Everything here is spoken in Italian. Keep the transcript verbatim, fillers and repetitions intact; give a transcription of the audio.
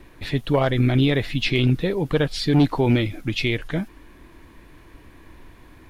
effettuare in maniera efficiente operazioni come ricerca,